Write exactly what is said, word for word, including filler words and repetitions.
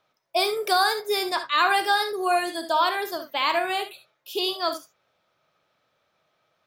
Ingund and Aregund were the daughters of Baderic, king of